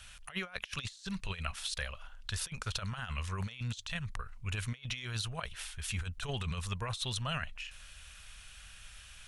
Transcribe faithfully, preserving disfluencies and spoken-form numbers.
Are you actually simple enough, Stella, to think that a man of Romaine's temper would have made you his wife if you had told him of the Brussels marriage?